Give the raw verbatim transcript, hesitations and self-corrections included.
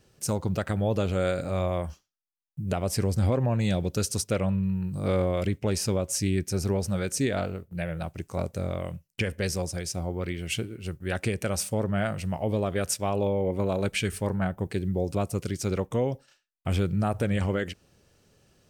celkom taká móda, že uh, dávať si rôzne hormóny alebo testosterón uh, replaceovať si cez rôzne veci a neviem, napríklad uh, Jeff Bezos, hej, sa hovorí, že, že v akej je teraz forme, že má oveľa viac svalov, oveľa lepšej forme, ako keď bol dvadsať tridsať rokov a že na ten jeho vek